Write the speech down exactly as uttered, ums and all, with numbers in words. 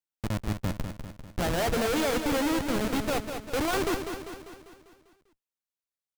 La verdad te lo voy a decir en un segundito, pero antes